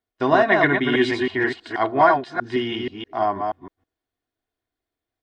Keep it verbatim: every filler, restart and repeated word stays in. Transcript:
The line I'm going to be using here, I want the um,